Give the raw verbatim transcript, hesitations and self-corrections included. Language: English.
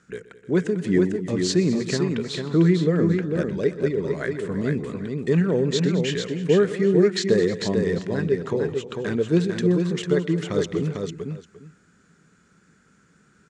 with a view of seeing the Countess, who he learned had lately arrived from England in her own steamship for a few weeks' stay upon the Atlantic coast and a visit to her prospective husband.